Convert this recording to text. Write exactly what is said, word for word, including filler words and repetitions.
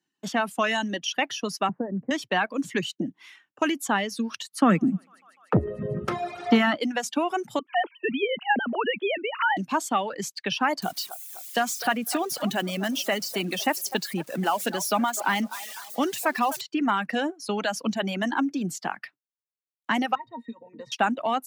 Feuern mit Schreckschusswaffe in Kirchberg und flüchten. Polizei sucht Zeugen. Der Investorenprozess für die Ilterna Mode GmbH in Passau ist gescheitert. Das Traditionsunternehmen stellt den Geschäftsbetrieb im Laufe des Sommers ein und verkauft die Marke, so das Unternehmen am Dienstag. Eine Weiterführung des Standorts